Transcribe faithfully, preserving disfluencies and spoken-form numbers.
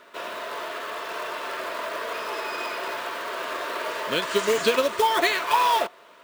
Lindstrom moves into the forehand. Oh!